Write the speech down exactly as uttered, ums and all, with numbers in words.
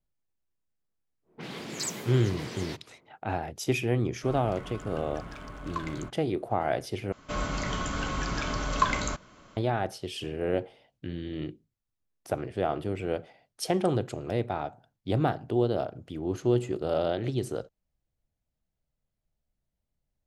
嗯嗯，哎，其实你说到这个，嗯，这一块儿，其实亚其实，嗯，怎么说样，就是签证的种类吧，也蛮多的。比如说，举个例子。